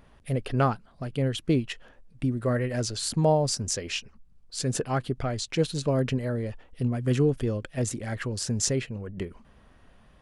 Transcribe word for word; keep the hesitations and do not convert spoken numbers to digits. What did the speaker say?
and it cannot, like inner speech, be regarded as a small sensation, since it occupies just as large an area in my visual field as the actual sensation would do.